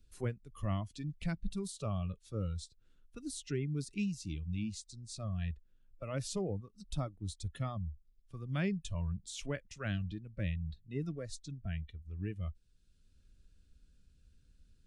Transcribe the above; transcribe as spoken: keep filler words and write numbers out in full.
went the craft in capital style at first, for the stream was easy on the eastern side, but I saw that the tug was to come, for the main torrent swept round in a bend near the western bank of the river.